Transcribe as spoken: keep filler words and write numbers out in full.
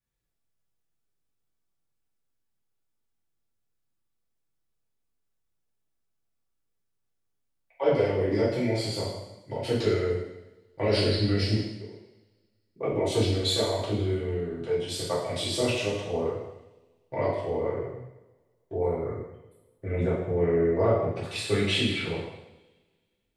Ouais, bah ouais, exactement, c'est ça. Bah, en fait, euh, voilà, je, je me, je me- bah, dans ça, je me sers un peu de, bah, de cet apprentissage, tu vois, pour, euh, voilà, pour, euh, pour, euh, comment dire, pour, euh, voilà, pour, pour qu'il soit utile, tu vois.